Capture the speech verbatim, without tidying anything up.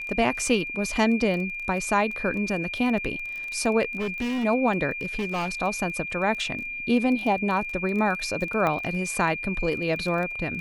The back seat was hemmed in by side curtains and the canopy, so it would be no wonder if he lost all sense of direction, even had not the remarks of the girl at his side completely absorbed him.